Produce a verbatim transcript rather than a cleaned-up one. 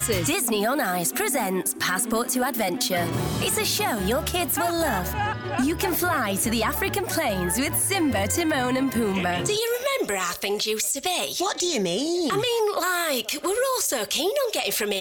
Disney on Ice presents Passport to Adventure. It's a show your kids will love. You can fly to the African plains with Simba, Timon and Pumbaa. Do you remember how things used to be? What do you mean? I mean, like, we're all so keen on getting from here